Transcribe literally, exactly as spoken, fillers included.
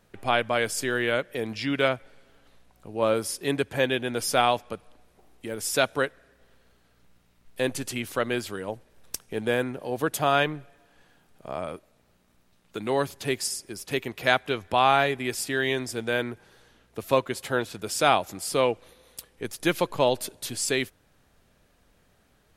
occupied by Assyria, and Judah was independent in the south, but yet a separate entity from Israel. And then over time, uh, the north takes is taken captive by the Assyrians, and then the focus turns to the south. And so it's difficult to say